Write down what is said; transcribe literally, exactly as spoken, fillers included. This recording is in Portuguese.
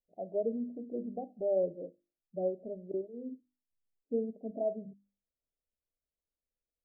Agora a gente comprou de Barbosa. Da outra vez, tínhamos comprado de